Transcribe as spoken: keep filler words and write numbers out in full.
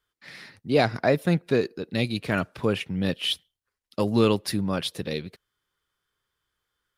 Yeah, I think that, that Nagy kind of pushed Mitch a little too much today because